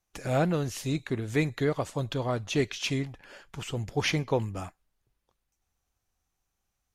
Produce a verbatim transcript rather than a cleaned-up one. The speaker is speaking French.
a annoncé que le vainqueur affrontera Jake Shields pour son prochain combat.